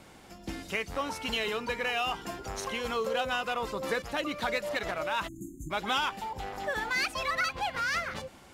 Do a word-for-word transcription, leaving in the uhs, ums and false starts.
結婚式には呼んでくれよ。地球の裏側だろうと絶対に駆けつけるからな。マクマ。